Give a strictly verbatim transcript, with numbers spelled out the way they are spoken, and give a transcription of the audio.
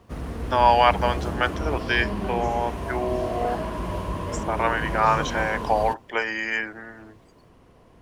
No, guarda, maggiormente te l'ho detto, più star americane, cioè Coldplay, mhmm